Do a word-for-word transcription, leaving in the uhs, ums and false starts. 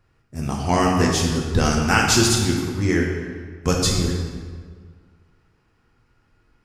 and the harm that you have done, not just to your career, but to your